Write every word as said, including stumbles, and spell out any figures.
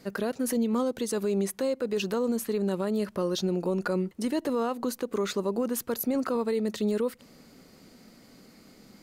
Неоднократно занимала призовые места и побеждала на соревнованиях по лыжным гонкам. девятого августа прошлого года спортсменка во время тренировки